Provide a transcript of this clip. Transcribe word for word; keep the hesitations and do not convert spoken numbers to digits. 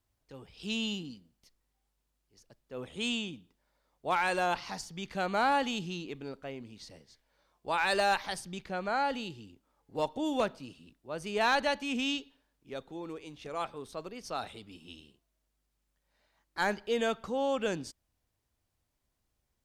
Tawheed is at-Tawheed. وَعَلَى حَسْبِ كَمَالِهِ Ibn al-Qayyim, he says, وَعَلَى حَسْبِ كَمَالِهِ وَقُوَّتِهِ وَزِيَادَتِهِ يَكُونُ إِنْشِرَاحُ صَدْرِ صَاحِبِهِ. And in accordance